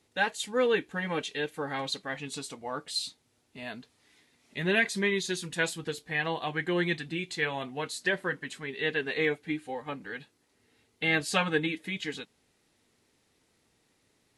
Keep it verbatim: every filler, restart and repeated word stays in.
that's really pretty much it for how a suppression system works. And in the next mini system test with this panel, I'll be going into detail on what's different between it and the A F P four hundred, and some of the neat features.